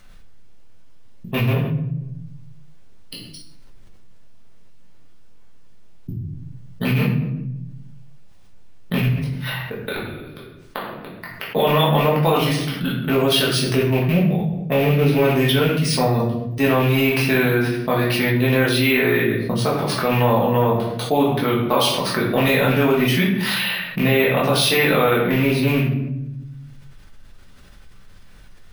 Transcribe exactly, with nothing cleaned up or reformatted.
Mhm. Mhm. On en, on en parle juste de recherche et développement. On a besoin des jeunes qui sont dynamiques, euh, avec une énergie et comme ça, parce qu'on a, on a trop de tâches, parce qu'on est un bureau d'études, mais attaché à une usine.